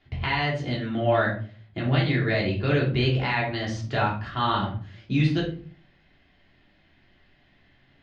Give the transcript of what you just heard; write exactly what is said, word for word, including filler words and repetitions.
pads, and more. And when you're ready, go to big agnes dot com. Use the